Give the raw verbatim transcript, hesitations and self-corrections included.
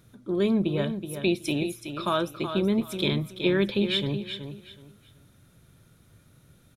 Lyngbya species cause the human skin irritation.